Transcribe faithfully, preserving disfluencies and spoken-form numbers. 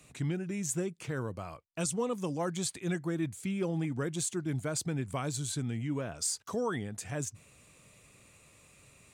communities they care about. As one of the largest integrated fee-only registered investment advisors in the U S, Corient has